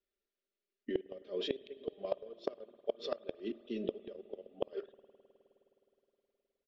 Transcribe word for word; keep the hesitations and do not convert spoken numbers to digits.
原來頭先經過馬鞍山安山里，見到有個賣